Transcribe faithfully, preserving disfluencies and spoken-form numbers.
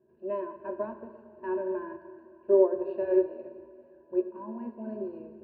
Now, I brought this out of my drawer to show you. We always want to use